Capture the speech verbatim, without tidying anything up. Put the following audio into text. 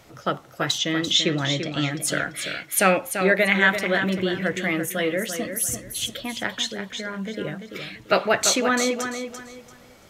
club question, question she wanted, she to, wanted answer. to answer. So, so you're going to have to let me be her, her translator, translator since, since she can't actually appear on video. video. But what but she what wanted... She wanted